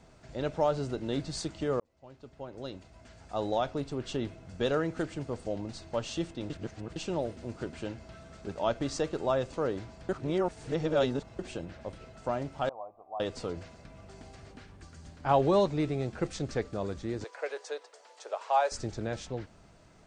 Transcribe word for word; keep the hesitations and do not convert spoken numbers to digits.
Enterprises that need to secure a point-to-point link are likely to achieve better encryption performance by shifting to traditional encryption with IPsec at layer three, near the value description of frame payloads at layer two. Our world-leading encryption technology is accredited to the highest international